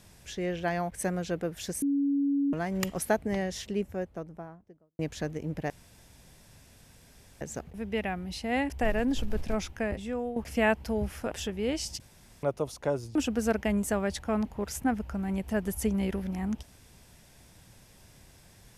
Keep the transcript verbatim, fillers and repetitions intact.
przyjeżdżają. Chcemy, żeby wszyscy byli zadowoleni. Ostatnie szlify to dwa tygodnie przed imprezą. Wybieramy się w teren, żeby troszkę ziół, kwiatów przywieźć. Na to wskaz. Żeby zorganizować konkurs na wykonanie tradycyjnej równionki.